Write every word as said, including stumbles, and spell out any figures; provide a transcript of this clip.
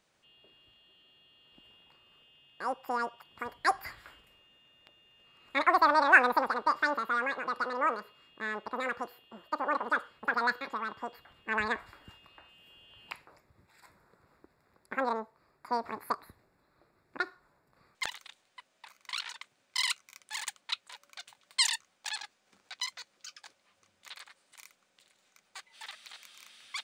eighty-eight point eight. Um, obviously I made it along and the signal's getting a bit fainter, so I might not be able to get many more in this. Um, because now my peaks, it's difficult, wonderful to judge. It's like they're less accurate where the peaks are lining up. one hundred two point six. Okay.